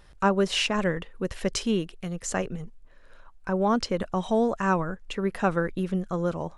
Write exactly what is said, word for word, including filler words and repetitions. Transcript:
I was shattered with fatigue and excitement. I wanted a whole hour to recover even a little.